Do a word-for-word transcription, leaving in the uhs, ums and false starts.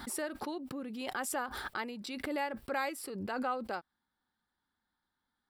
थंयसर खूब भुरगीं आसा आनी जिखल्यार प्रायज सुद्दां गावता.